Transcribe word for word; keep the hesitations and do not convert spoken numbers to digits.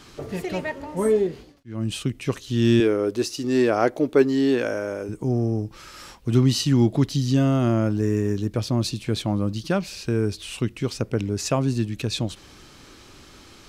C'est les vacances. Oui. Une structure qui est euh, destinée à accompagner euh, au, au domicile ou au quotidien euh, les, les personnes en situation de handicap. Cette structure s'appelle le service d'éducation